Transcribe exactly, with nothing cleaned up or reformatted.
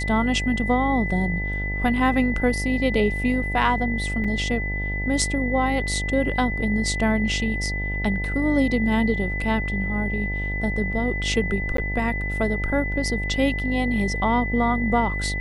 astonishment of all, then, when having proceeded a few fathoms from the ship, Mister Wyatt stood up in the stern sheets, and coolly demanded of Captain Hardy that the boat should be put back for the purpose of taking in his oblong box,